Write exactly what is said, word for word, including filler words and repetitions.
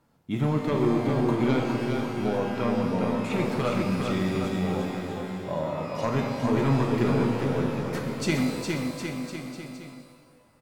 이름을 따고 거기를 뭐 어떤 뭐 캐릭터라든지 뭐 어, 버릇 뭐 이런 것들 특징, 특징, 특징, 특징